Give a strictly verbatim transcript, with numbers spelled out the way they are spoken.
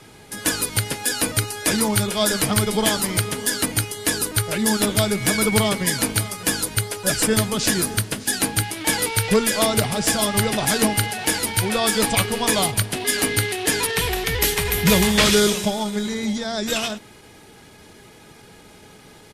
عيون الغالي محمد برامي، عيون الغالي محمد برامي، حسين الرشيد، كل آل حسان، ويلا حيهم اولاد يطعكم الله. يلا للقوم اللي يا